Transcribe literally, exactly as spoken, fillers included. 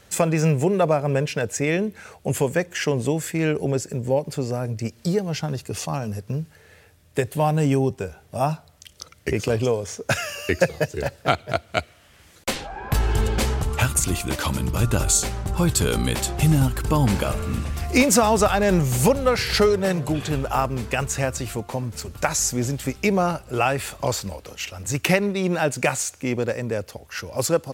von diesen wunderbaren Menschen erzählen und vorweg schon so viel, um es in Worten zu sagen, die ihr wahrscheinlich gefallen hätten. Das war eine Jute, wa? Geht gleich los. Ich sag's, ja. Herzlich willkommen bei Das. Heute mit Hinnerk Baumgarten. Ihnen zu Hause einen wunderschönen guten Abend. Ganz herzlich willkommen zu Das. Wir sind wie immer live aus Norddeutschland. Sie kennen ihn als Gastgeber der N D R Talkshow, aus Reportagen.